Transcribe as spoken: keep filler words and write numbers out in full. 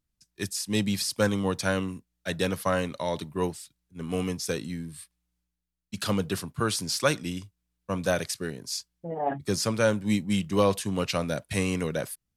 it's maybe spending more time identifying all the growth in the moments that you've become a different person slightly from that experience. Yeah. Because sometimes we, we dwell too much on that pain or that